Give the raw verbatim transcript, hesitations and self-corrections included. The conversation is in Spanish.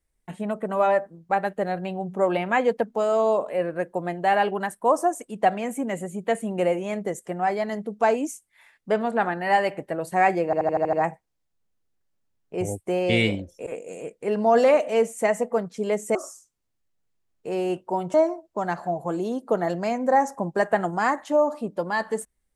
Imagino que no va- van a tener ningún problema. Yo te puedo eh, recomendar algunas cosas y también si necesitas ingredientes que no hayan en tu país, vemos la manera de que te los haga llegar. Ok. Este, eh, el mole es, se hace con chiles secos, eh, con chile, con ajonjolí, con almendras, con plátano macho, jitomates,